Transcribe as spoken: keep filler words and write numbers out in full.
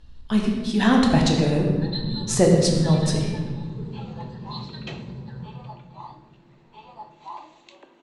I think you had better go, said Miss Macnulty.